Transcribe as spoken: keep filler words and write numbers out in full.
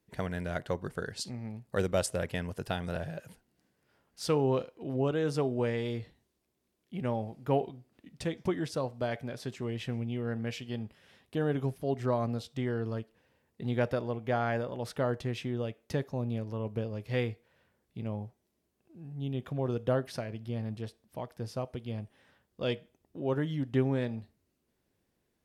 coming into October first, mm-hmm. or the best that I can with the time that I have. So what is a way, you know, go take, put yourself back in that situation when you were in Michigan, getting ready to go full draw on this deer, like, and you got that little guy, that little scar tissue, like tickling you a little bit, like, hey, you know, you need to come over to the dark side again and just fuck this up again. Like, what are you doing